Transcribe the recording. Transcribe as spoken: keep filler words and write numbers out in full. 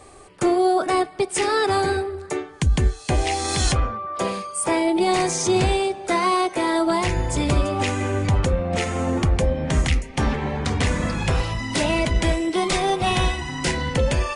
꽃앞에처럼 살며시 다가왔지.